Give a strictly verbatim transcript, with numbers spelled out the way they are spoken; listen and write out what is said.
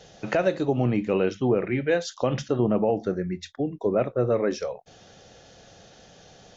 L'arcada que comunica les dues ribes consta d'una volta de mig punt coberta de rajol.